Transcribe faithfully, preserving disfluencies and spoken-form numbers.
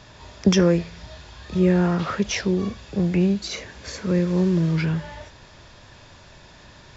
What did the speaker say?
джой я хочу убить своего мужа